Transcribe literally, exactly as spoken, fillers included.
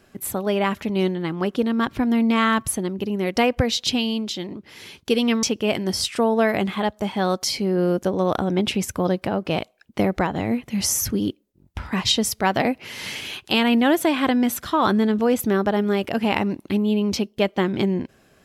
It's the late afternoon and I'm waking them up from their naps and I'm getting their diapers changed and getting them to get in the stroller and head up the hill to the little elementary school to go get their brother, their sweet, precious brother. And I noticed I had a missed call and then a voicemail, but I'm like, okay, I'm I'm needing to get them in